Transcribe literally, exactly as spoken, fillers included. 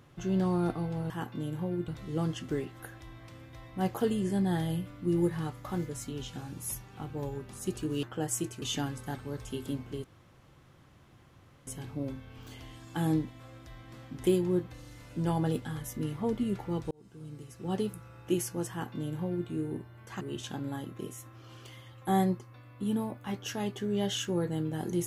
During our, our happening, hold lunch break, my colleagues and I, we would have conversations about situa class situations that were taking place at home, and they would normally ask me, how do you go about doing this? What if this was happening? How would you tackle a situation like this? And you know, I try to reassure them that this